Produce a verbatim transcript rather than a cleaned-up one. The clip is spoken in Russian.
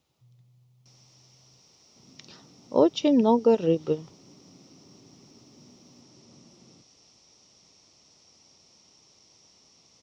Очень много рыбы.